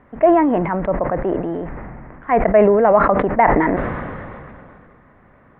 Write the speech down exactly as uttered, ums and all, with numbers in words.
ก็ยังเห็นทำตัวปกติดีใครจะไปรู้ล่ะว่าเขาคิดแบบนั้น